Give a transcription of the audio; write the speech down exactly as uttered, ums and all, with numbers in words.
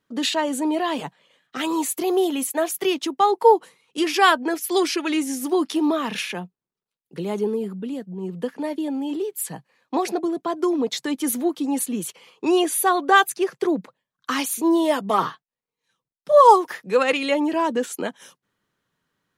Дыша и замирая, они стремились навстречу полку и жадно вслушивались в звуки марша. Глядя на их бледные, вдохновенные лица, можно было подумать, что эти звуки неслись не из солдатских труб, а с неба. «Полк!» — говорили они радостно.